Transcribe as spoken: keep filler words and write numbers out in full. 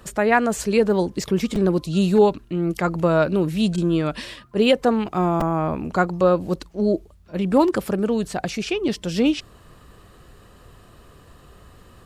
постоянно следовал исключительно вот ее, как бы, ну, видению. При этом, как бы, вот у ребенка формируется ощущение, что женщина